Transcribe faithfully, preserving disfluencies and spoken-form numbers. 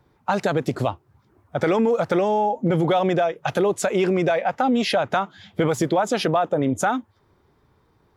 אל תאבד תקווה. אתה לא, אתה לא מבוגר מדי, אתה לא צעיר מדי, אתה מי שאתה, ובסיטואציה שבה אתה נמצא,